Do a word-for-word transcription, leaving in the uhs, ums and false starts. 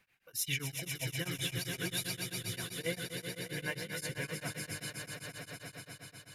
Si je vous comprends bien, monsieur Cyrus, le natif s'est jamais parti.